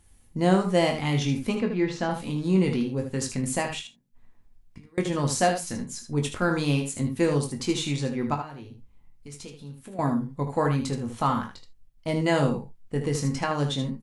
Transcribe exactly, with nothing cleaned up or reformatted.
Know that as you think of yourself in unity with this conception, the original substance which permeates and fills the tissues of your body is taking form according to the thought. And know that this intelligent